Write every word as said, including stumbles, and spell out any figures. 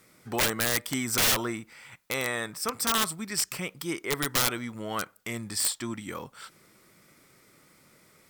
Boy, man, Keys Ali. And sometimes we just can't get everybody we want in the studio.